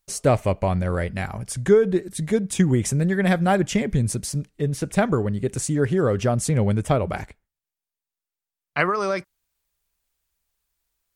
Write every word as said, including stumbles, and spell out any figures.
stuff up on there right now. It's good. It's a good two weeks. And then you're going to have Night of Champions in September when you get to see your hero, John Cena, win the title back. I really like